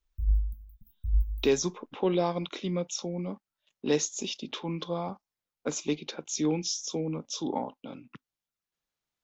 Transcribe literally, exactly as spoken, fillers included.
Der subpolaren Klimazone lässt sich die Tundra als Vegetationszone zuordnen.